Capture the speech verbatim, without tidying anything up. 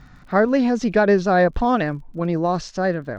Hardly has he got his eye upon him, when he lost sight of him.